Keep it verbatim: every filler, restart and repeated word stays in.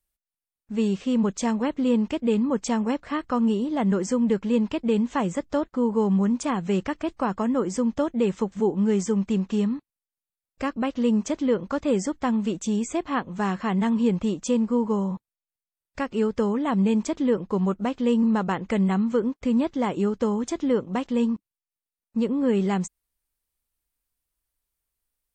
Vì khi một trang web liên kết đến một trang web khác có nghĩa là nội dung được liên kết đến phải rất tốt. Google muốn trả về các kết quả có nội dung tốt để phục vụ người dùng tìm kiếm. Các backlink chất lượng có thể giúp tăng vị trí xếp hạng và khả năng hiển thị trên Google. Các yếu tố làm nên chất lượng của một backlink mà bạn cần nắm vững. Thứ nhất là yếu tố chất lượng backlink. Những người làm